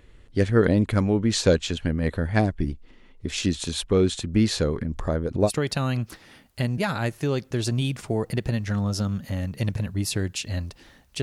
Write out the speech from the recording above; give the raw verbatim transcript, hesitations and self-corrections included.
Yet her income will be such as may make her happy, if she is disposed to be so in private life. Storytelling. And yeah, I feel like there's a need for independent journalism and independent research and